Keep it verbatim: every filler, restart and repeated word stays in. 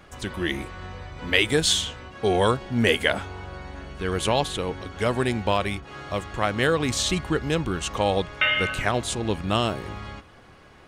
degree, Magus or Mega. There is also a governing body of primarily secret members called the Council of Nine.